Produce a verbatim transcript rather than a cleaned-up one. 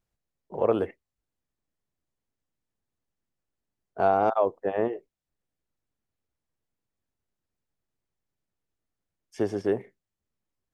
Órale. Ah, ok. Sí, sí, sí.